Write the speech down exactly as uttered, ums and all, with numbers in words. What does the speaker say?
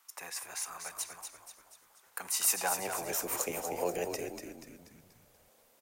Thèse face à un bâtiment, comme si ce dernier pouvait souffrir ou regretter.